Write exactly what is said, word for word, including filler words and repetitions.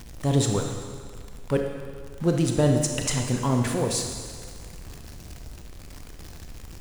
That is well. But would these bandits attack an armed force?